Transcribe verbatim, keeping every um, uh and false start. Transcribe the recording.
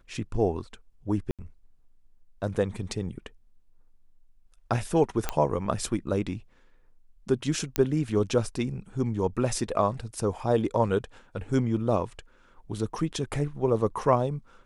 She paused, weeping, and then continued. I thought with horror, my sweet lady, that you should believe your Justine, whom your blessed aunt had so highly honoured, and whom you loved, was a creature capable of a crime